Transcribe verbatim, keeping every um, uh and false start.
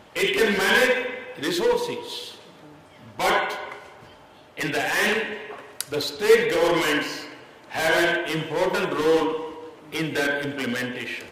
It can manage resources, but in the end, the state governments have an important role in their implementation.